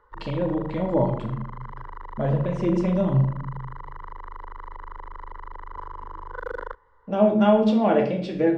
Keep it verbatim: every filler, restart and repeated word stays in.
quem eu, quem eu voto. Mas não pensei nisso ainda não. Na, na última hora, quem tiver